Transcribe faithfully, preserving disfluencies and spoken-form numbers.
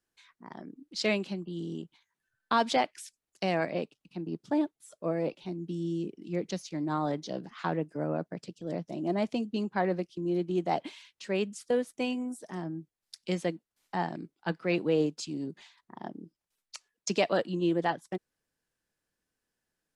Um, sharing can be objects, or it can be plants, or it can be your just your knowledge of how to grow a particular thing. And I think being part of a community that trades those things um, is a um, a great way to um, to get what you need without spending